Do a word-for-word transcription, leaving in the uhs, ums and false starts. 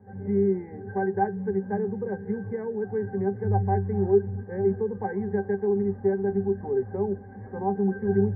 de qualidade sanitária do Brasil, que é um reconhecimento que a EDAPAR tem hoje é, em todo o país e até pelo Ministério da Agricultura. Então, para nós é um motivo de muito